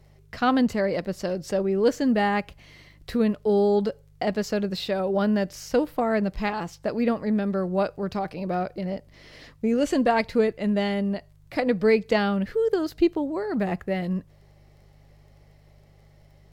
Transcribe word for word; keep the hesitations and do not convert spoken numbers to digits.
commentary episode. So we listen back to an old episode of the show, one that's so far in the past that we don't remember what we're talking about in it. We listen back to it and then kind of break down who those people were back then.